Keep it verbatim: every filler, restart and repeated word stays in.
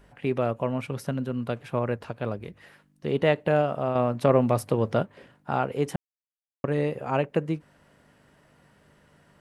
চাকরি বা কর্মসংস্থানের জন্য তাকে শহরে থাকা লাগে। তো এটা একটা আহ, চরম বাস্তবতা। আর এছাড়া শহরে আরেকটা দিক